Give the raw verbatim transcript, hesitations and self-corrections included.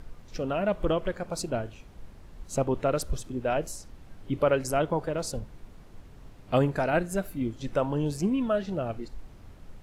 questionar a própria capacidade, sabotar as possibilidades e paralisar qualquer ação. Ao encarar desafios de tamanhos inimagináveis,